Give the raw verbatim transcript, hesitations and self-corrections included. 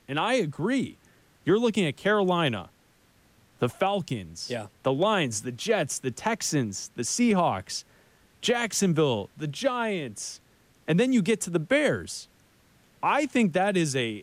And I agree. You're looking at Carolina, the Falcons, yeah. the Lions, the Jets, the Texans, the Seahawks, Jacksonville, the Giants, and then you get to the Bears. I think that is a